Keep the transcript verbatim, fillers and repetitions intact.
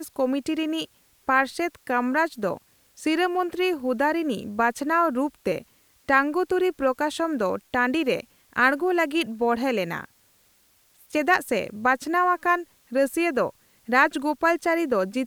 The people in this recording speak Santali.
ᱠᱚᱢᱤᱴᱤ ᱨᱤᱱᱤᱡ ᱯᱟᱨᱥᱮᱛ ᱠᱟᱢᱨᱟᱡᱽ ᱫᱚ ᱥᱤᱨᱟᱹ ᱢᱚᱱᱛᱨᱤ ᱦᱩᱫᱟᱹ ᱨᱤᱱᱤᱡ ᱵᱟᱪᱷᱱᱟᱣ ᱨᱩᱯ ᱛᱮ ᱴᱟᱝᱜᱩᱛᱩᱨᱤ ᱯᱨᱚᱠᱟᱥᱚᱢ ᱫᱚ ᱴᱟᱺᱰᱤ ᱨᱮ ᱟᱬᱜᱚ ᱞᱟᱹᱜᱤᱫ ᱵᱚᱲᱦᱮ ᱞᱮᱱᱟ, ᱪᱮᱫᱟᱜ ᱥᱮ ᱵᱟᱪᱷᱱᱟᱣ ᱟᱠᱟᱱ ᱨᱟᱹᱥᱤᱭᱟᱹ ᱫᱚ ᱨᱟᱡᱽᱜᱳᱯᱟᱞᱪᱟᱨᱤ ᱫᱚ